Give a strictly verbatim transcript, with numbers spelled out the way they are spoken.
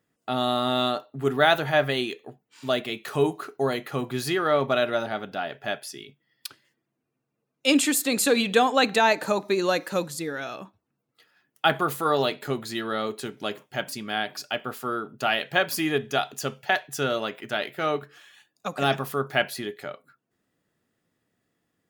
Uh, would rather have a like a Coke or a Coke Zero, but I'd rather have a Diet Pepsi. Interesting. So you don't like Diet Coke, but you like Coke Zero. I prefer like Coke Zero to like Pepsi Max. I prefer Diet Pepsi to to pet to like Diet Coke, okay. And I prefer Pepsi to Coke.